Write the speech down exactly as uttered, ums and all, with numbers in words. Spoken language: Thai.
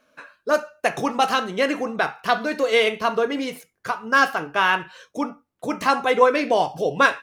แล้วแต่คุณมาทำอย่างเงี้ยที่คุณแบบทำด้วยตัวเองทำโดยไม่มีคำหน้าสั่งการคุณคุณทำไปโดยไม่บอกผมอะ